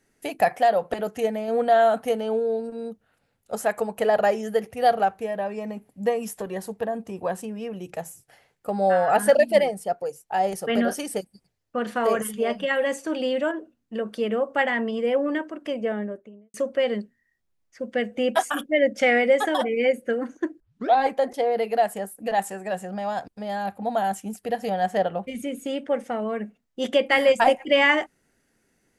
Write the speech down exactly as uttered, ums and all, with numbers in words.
Pica, claro, pero tiene una, tiene un, o sea, como que la raíz del tirar la piedra viene de historias súper antiguas y bíblicas, como hace Ah, referencia pues a eso, pero bueno, sí, se, por favor, se, el día que se- abras tu libro, lo quiero para mí de una porque yo no tiene súper, súper tips, súper chéveres sobre esto. ay, tan chévere, gracias, gracias, gracias, me va, me da como más inspiración hacerlo. Sí, sí, sí, por favor. ¿Y qué tal Ay, este crea?